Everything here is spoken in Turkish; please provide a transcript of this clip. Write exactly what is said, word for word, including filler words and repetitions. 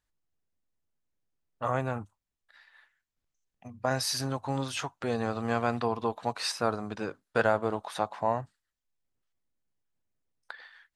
Aynen. Ben sizin okulunuzu çok beğeniyordum ya. Ben de orada okumak isterdim. Bir de beraber okusak falan.